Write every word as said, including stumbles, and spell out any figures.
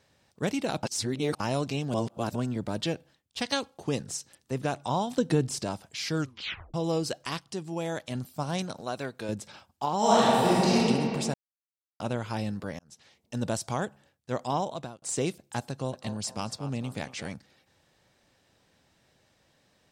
Ready to upgrade your style game while following your budget? Check out Quince. They've got all the good stuff, shirts, polos, activewear, and fine leather goods, all at fifty to eighty percent other high-end brands. And the best part? They're all about safe, ethical, and responsible manufacturing.